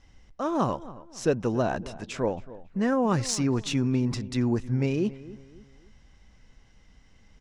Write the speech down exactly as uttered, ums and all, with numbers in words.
"Oh," said the lad to the troll, "now I see what you mean to do with me."